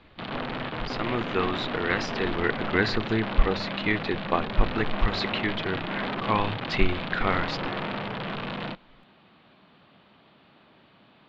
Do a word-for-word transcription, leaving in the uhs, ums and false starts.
Some of those arrested were aggressively prosecuted by Public Prosecutor Carl T. Karst.